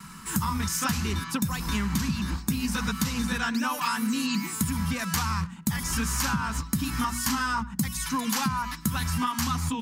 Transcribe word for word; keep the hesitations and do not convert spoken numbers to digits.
I'm excited to write and read. These are the things that I know I need to get by. Exercise, keep my smile extra wide, flex my muscles.